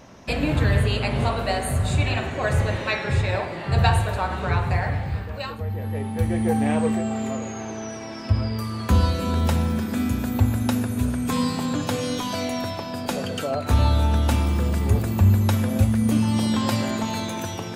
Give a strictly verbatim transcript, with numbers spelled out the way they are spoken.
In New Jersey at Club Abyss, shooting, of course, with Hyper Shoe, the best photographer out there. We also okay, good, good, good. Now look at